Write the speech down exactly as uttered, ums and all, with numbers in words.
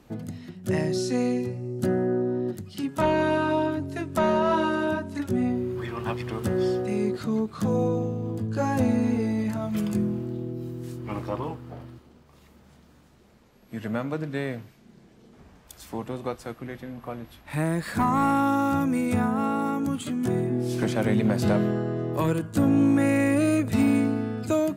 We don't have to do this. Wanna cuddle? You remember the day his photos got circulated in college? Trisha really messed up.